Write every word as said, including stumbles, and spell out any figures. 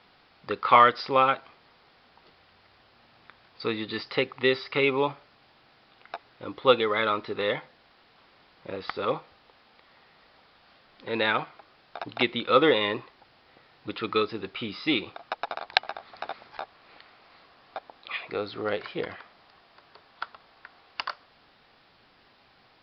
the card slot. So you just take this cable and plug it right onto there, as so. And now you get the other end, which will go to the P C. It goes right here.